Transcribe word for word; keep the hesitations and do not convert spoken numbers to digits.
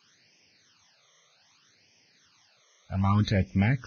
amount at max.